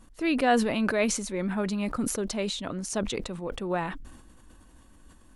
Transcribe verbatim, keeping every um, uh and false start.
Three girls were in Grace's room holding a consultation on the subject of what to wear.